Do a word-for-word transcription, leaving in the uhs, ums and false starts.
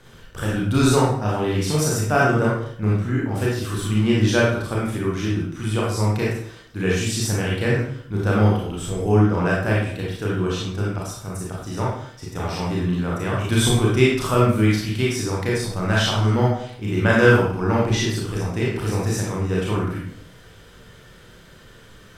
près de deux ans avant l'élection. Ça, c'est pas anodin non plus. En fait, il faut souligner déjà que Trump fait l'objet de plusieurs enquêtes de la justice américaine, notamment autour de son rôle dans l'attaque du Capitole de Washington par certains de ses partisans. C'était en janvier deux mille vingt et un. Et de son côté, Trump veut expliquer que ces enquêtes sont un acharnement et des manœuvres pour l'empêcher de se présenter, présenter sa candidature le plus